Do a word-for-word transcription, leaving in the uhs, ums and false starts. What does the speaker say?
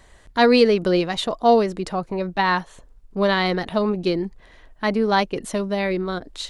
I really believe I shall always be talking of Bath when I am at home again. I do like it so very much.